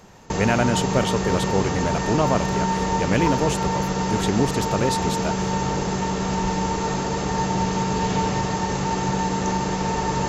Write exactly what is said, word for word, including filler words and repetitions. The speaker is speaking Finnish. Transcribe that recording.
Venäläinen supersotilas koodinimellä Punavartija ja Melina Vostokov, yksi mustista leskistä,